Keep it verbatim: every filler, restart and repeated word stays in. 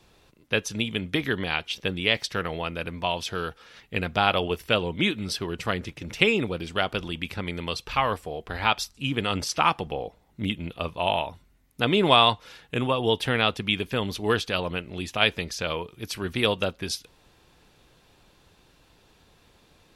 That's an even bigger match than the external one that involves her in a battle with fellow mutants who are trying to contain what is rapidly becoming the most powerful, perhaps even unstoppable, mutant of all. Now, meanwhile, in what will turn out to be the film's worst element, at least I think so, it's revealed that this